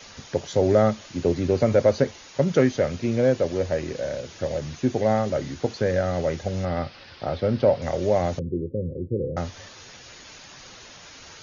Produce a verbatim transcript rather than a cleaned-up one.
毒素啦，而導致到身體不適。咁最常見嘅咧就會係誒腸胃唔舒服啦，例如腹瀉啊、胃痛啊、啊想作嘔啊，甚至會都嘔出嚟啦。